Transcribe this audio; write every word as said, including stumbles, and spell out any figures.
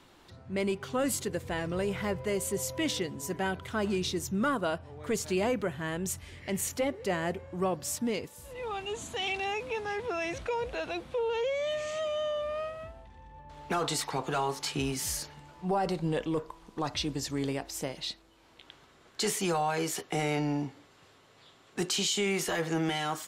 Many close to the family have their suspicions about Kaiyisha's mother, Christy Abrahams, and stepdad, Rob Smith. You want to see her? Can I please contact the police? No, just crocodile tears. Why didn't it look like she was really upset? Just the eyes and the tissues over the mouth.